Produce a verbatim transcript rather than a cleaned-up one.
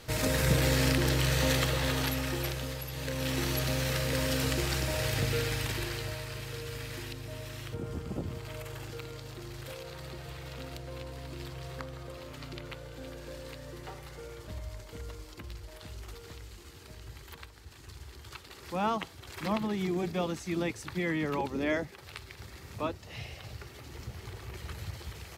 Well, normally you would be able to see Lake Superior over there, but